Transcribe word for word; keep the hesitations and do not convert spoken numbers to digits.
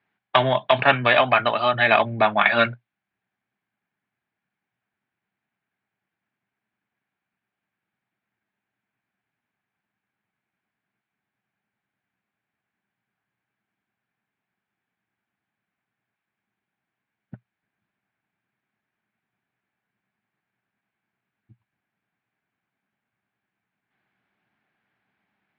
Ông ông thân với ông bà nội hơn hay là ông bà ngoại hơn?